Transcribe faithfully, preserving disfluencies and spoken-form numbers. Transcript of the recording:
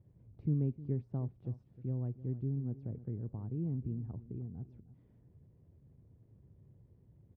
to make yourself just feel like you're doing what's right for your body and being healthy. And that's